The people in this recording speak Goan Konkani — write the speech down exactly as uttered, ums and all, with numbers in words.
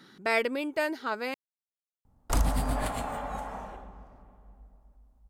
बॅडमिंटन हांवें